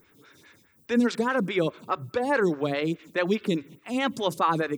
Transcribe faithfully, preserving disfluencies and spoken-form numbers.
then there's got to be a, a better way that we can amplify that